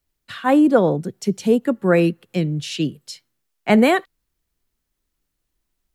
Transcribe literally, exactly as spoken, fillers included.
entitled to take a break and cheat. And that